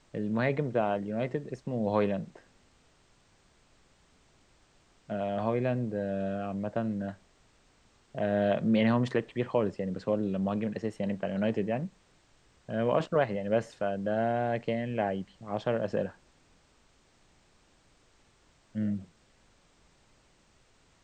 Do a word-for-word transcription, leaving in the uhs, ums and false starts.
المهاجم بتاع اليونايتد اسمه هويلاند. آه هويلاند آه عامة. آه يعني هو مش لاعب كبير خالص يعني، بس هو المهاجم الأساسي يعني بتاع اليونايتد يعني. آه وأشهر واحد يعني، بس فده كان لعيبي عشر أسئلة. مم.